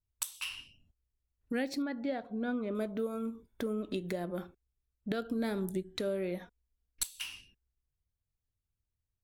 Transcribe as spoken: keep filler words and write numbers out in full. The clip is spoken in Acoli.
Rec madyak nonge madwong tung I Gaba, dog nam Victoria.